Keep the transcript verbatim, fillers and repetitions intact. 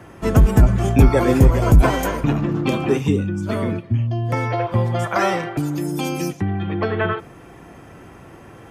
Look at me, look at me. Got the hits. Look at me.